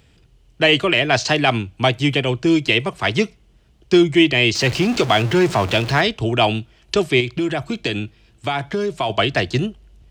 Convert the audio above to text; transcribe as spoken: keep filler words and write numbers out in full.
Đây có lẽ là sai lầm mà nhiều nhà đầu tư dễ mắc phải nhất. Tư duy này sẽ khiến cho bạn rơi vào trạng thái thụ động trong việc đưa ra quyết định và rơi vào bẫy tài chính.